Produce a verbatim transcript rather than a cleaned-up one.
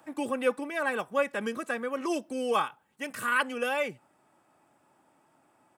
กูคนเดียวกูไม่อะไรหรอกเว้ยแต่มึงเข้าใจไหมว่าลูกกูอ่ะยังคานอยู่เลย